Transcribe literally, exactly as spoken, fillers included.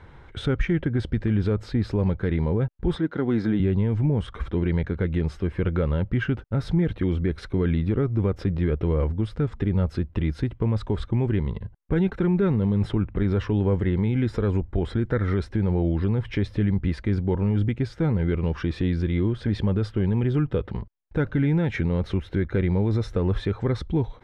Сообщают о госпитализации Ислама Каримова после кровоизлияния в мозг, в то время как агентство Фергана пишет о смерти узбекского лидера двадцать девятого августа в тринадцать тридцать по московскому времени. По некоторым данным, инсульт произошел во время или сразу после торжественного ужина в честь олимпийской сборной Узбекистана, вернувшейся из Рио с весьма достойным результатом. Так или иначе, но отсутствие Каримова застало всех врасплох.